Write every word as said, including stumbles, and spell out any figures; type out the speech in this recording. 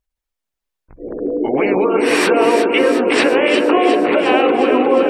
We were so entangled that we would